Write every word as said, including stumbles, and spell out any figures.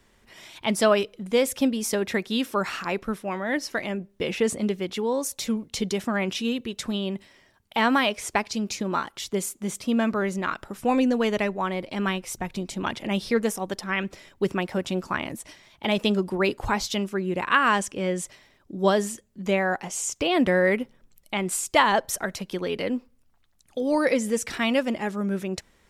And so I, this can be so tricky for high performers, for ambitious individuals to to differentiate between, am I expecting too much? This this team member is not performing the way that I wanted. Am I expecting too much? And I hear this all the time with my coaching clients. And I think a great question for you to ask is, was there a standard and steps articulated? Or is this kind of an ever-moving t-